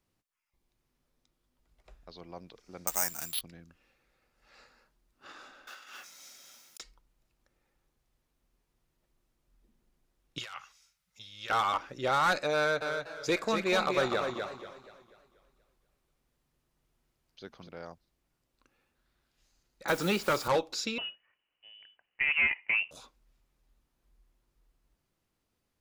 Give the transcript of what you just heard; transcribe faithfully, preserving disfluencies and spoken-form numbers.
Also Land Ländereien einzunehmen. Ja. Ja, ja, äh, sekundär, sekundär aber, ja. aber ja. Sekundär. Also nicht das Hauptziel.